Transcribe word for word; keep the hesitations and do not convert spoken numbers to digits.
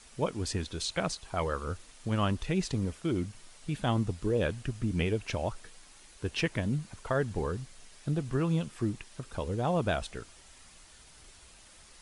What was his disgust, however, when on tasting the food he found the bread to be made of chalk, the chicken of cardboard, and the brilliant fruit of colored alabaster.